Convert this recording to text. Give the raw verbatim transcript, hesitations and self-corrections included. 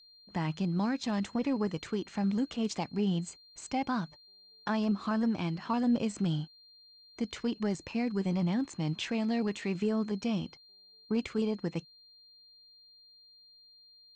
back in March on Twitter with a tweet from Luke Cage that reads, "Step up. I am Harlem and Harlem is me." The tweet was paired with an announcement trailer which revealed the date. Retweeted with a